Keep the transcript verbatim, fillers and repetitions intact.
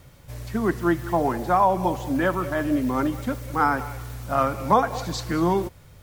two or three coins. I almost never had any money. Took my uh, lunch to school.